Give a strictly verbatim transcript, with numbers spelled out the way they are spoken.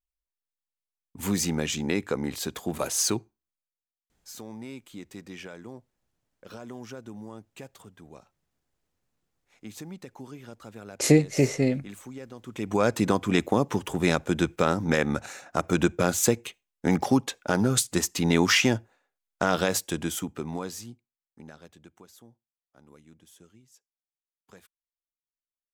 Vous imaginez comme il se trouva sot? Son nez, qui était déjà long, rallongea d'au moins quatre doigts. Il se mit à courir à travers la pièce. Si, si, si. Il fouilla dans toutes les boîtes et dans tous les coins pour trouver un peu de pain, même un peu de pain sec, une croûte, un os destiné au chien, un reste de soupe moisie, une arête de poisson, un noyau de cerise. Bref.